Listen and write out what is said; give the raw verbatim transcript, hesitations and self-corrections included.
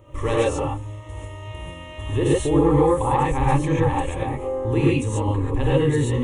Preza. This four-door, five-passenger hatchback leads among competitors in